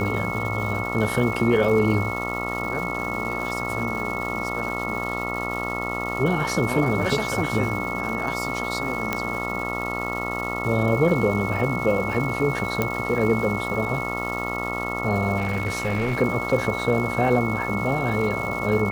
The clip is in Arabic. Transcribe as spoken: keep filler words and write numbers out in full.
يعني انا فان كبير قوي ليهم. بجد يعني ايه احسن فيلم بالنسبه لك ليه؟ لا احسن او فيلم انا بلاش شفت احسن افلام. فيلم، يعني احسن شخصيه بالنسبه لك ليه؟ وبرضه انا بحب بحب فيهم شخصيات كتيرة جدا بصراحة. آه بس يعني يمكن اكتر شخصية انا فعلا بحبها هي ايرون